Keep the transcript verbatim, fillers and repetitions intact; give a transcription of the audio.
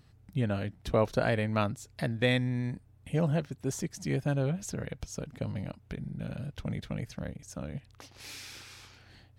you know, twelve to eighteen months. And then he'll have the sixtieth anniversary episode coming up in uh, twenty twenty-three. So